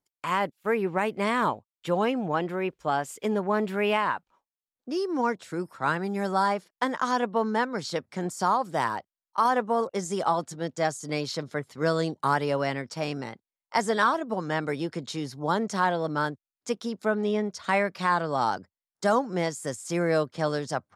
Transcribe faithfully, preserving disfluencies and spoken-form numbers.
ad-free right now. Join Wondery Plus in the Wondery app. Need more true crime in your life? An Audible membership can solve that. Audible is the ultimate destination for thrilling audio entertainment. As an Audible member, you could choose one title a month to keep from the entire catalog. Don't miss The Serial Killer's A